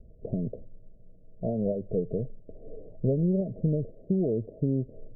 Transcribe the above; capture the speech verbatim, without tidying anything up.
tank on white paper. Then you want to make sure to